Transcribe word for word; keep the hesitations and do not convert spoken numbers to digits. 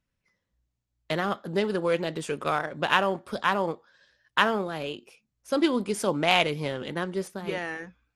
And I maybe the word is not disregard, but I don't put, I don't, I don't like, some people get so mad at him and I'm just like, yeah.